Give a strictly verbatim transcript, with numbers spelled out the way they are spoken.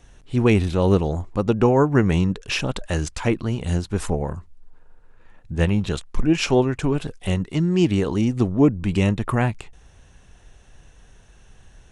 He waited a little, but the door remained shut as tightly as before. Then he just put his shoulder to it, and immediately the wood began to crack.